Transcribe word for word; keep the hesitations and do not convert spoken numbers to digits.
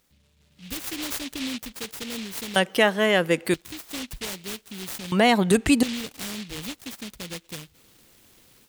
Destination community cette semaine, nous sommes à Carhaix avec Christian Troidec qui est son maire depuis deux mille un. Bonjour Christian Troidec.